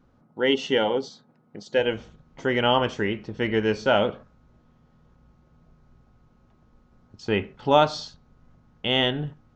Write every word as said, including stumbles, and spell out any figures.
ratios instead of trigonometry to figure this out. Let's say plus n